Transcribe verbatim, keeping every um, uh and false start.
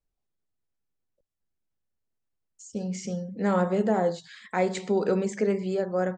Sim, sim. Não, é verdade. Aí, tipo, eu me inscrevi agora